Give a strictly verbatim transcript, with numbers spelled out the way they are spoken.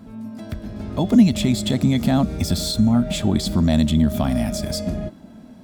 Opening a Chase checking account is a smart choice for managing your finances.